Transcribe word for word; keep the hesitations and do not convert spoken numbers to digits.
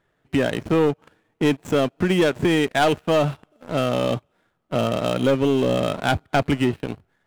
A P I. So it's a pretty, I'd say, alpha uh, uh, level uh, ap application.